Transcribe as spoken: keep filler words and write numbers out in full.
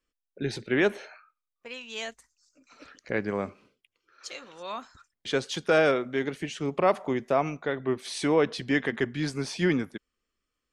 Лиса, привет. Привет. Как дела? Чего? Сейчас читаю биографическую правку, и там как бы все о тебе как о бизнес-юнит.